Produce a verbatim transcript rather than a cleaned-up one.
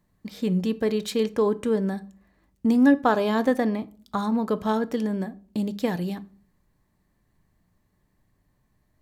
ഹിന്ദി പരീക്ഷയിൽ തോറ്റുവെന്ന് നിങ്ങൾ പറയാതെ തന്നെ ആ മുഖഭാവത്തിൽ നിന്ന് എനിക്കറിയാം.